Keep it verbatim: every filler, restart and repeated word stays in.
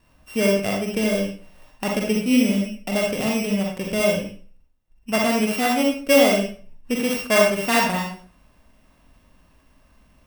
feels every day, at the beginning and at the ending of the day. But on the seventh day, it is called the Sabbath.